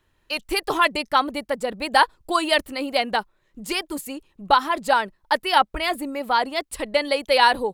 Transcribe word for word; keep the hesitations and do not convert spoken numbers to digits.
ਇੱਥੇ ਤੁਹਾਡੇ ਕੰਮ ਦੇ ਤਜਰਬੇ ਦਾ ਕੋਈ ਅਰਥ ਨਹੀਂ ਰਹਿੰਦਾ ਜੇ ਤੁਸੀਂ ਬਾਹਰ ਜਾਣ ਅਤੇ ਆਪਣੀਆਂ ਜ਼ਿੰਮੇਵਾਰੀਆਂ ਛੱਡਣ ਲਈ ਤਿਆਰ ਹੋ।